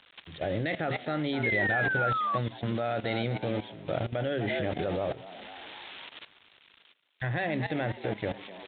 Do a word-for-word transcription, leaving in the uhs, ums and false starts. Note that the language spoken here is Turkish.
Yani ne katsan iyidir yani arkadaşlık konusunda, deneyim konusunda. Ben öyle düşünüyorum biraz abi. Haha, endişe ben size okuyorum.